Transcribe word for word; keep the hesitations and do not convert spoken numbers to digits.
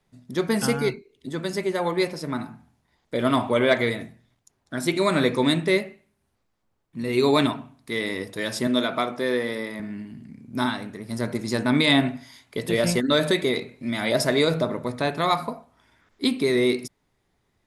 Yo pensé Ah, que, yo pensé que ya volvía esta semana, pero no, vuelve la que viene. Así que bueno, le comenté, le digo, bueno, que estoy haciendo la parte de, mm, nada, de inteligencia artificial también, que sí, estoy sí. haciendo esto y que me había salido esta propuesta de trabajo y que de,